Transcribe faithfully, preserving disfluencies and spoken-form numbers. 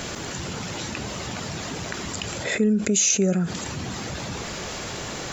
фильм пещера